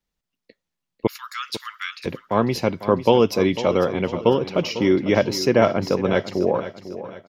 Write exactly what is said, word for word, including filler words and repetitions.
Before guns were invented, armies had to throw bullets at each other, and if a bullet touched you, you had to sit out until the next war.